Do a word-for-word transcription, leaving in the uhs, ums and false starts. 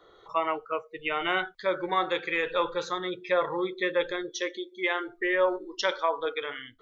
خانە و کافتریانە کە گومان دەکرێت ئەو کەسانی کە ڕووی تێدەکەن چەکێکیان پێ و چەک هەڵدەگرن.